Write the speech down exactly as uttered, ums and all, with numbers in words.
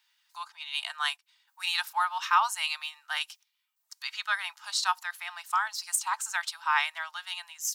school community. And, like, we need affordable housing. I mean, like, people are getting pushed off their family farms because taxes are too high, and they're living in these